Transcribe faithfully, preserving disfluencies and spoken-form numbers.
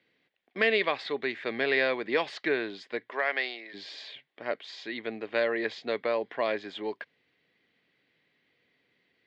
Many of us will be familiar with the Oscars, the Grammys, perhaps even the various Nobel Prizes will